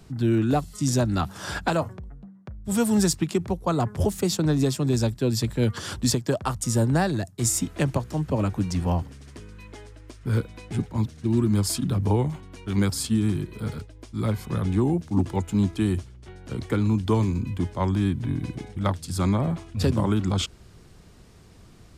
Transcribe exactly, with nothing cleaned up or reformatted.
de l'artisanat. Alors, pouvez-vous nous expliquer pourquoi la professionnalisation des acteurs du secteur, du secteur artisanal est si importante pour la Côte d'Ivoire? euh, Je pense que je vous remercie d'abord. Je remercie euh, Life Radio pour l'opportunité euh, qu'elle nous donne de parler de, de l'artisanat, de parler de la